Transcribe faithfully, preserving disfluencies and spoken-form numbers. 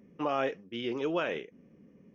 my being away.